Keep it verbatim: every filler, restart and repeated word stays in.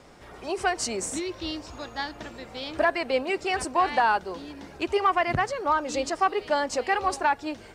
infantis. mil e quinhentos bordado para bebê. Para bebê, mil e quinhentos bordado. E tem uma variedade enorme, gente, é fabricante. Eu quero mostrar aqui